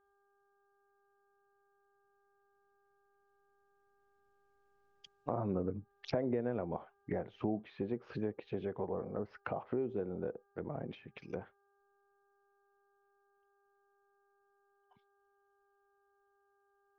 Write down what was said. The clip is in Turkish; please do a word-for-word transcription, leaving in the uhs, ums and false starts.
Anladım. Sen genel ama yani soğuk içecek, sıcak içecek olanlar kahve özelinde de mi aynı şekilde?